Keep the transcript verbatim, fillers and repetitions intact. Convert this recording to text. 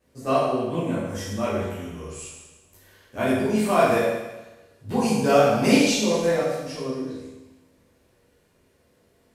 daha olgun yaklaşımlar bekliyoruz. Yani bu ifade, bu iddia ne için ortaya atılmış olabilir?